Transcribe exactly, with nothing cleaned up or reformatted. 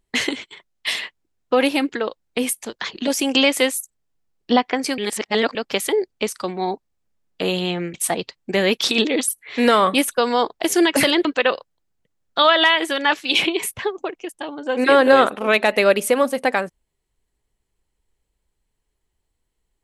Por ejemplo, esto, ay, los ingleses, la canción que lo, lo que hacen es como em, Side de The Killers. Y No, es como, es una excelente, pero hola, es una fiesta porque estamos no, haciendo no, esto. recategoricemos esta canción.